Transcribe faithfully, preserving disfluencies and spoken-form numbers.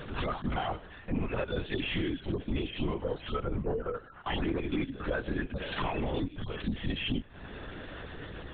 to talk about. And one of those issues was the issue of our southern border. I do believe the president has finally put this issue